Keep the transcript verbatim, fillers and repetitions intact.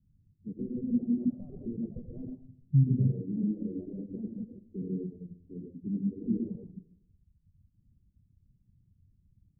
Nosotros somos una parte de la sociedad que la demanda de la realidad que tiene sentido.